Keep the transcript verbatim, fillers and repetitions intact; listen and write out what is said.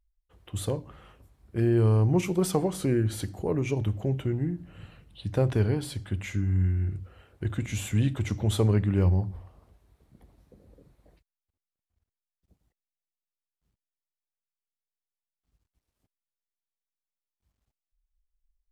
tout ça. Et euh, moi, je voudrais savoir, c'est, c'est quoi le genre de contenu qui t'intéresse et que tu, et que tu suis, que tu consommes régulièrement.